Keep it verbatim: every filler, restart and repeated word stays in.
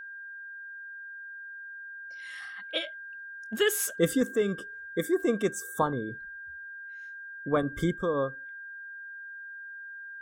It, this if you think if you think it's funny when people